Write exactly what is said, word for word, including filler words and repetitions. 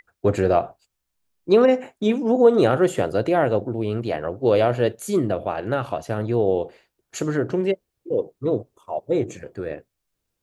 我知道。因为你如果你要是选择第二个露营点，如果要是近的话，那好像又是不是中间有没有好位置？对，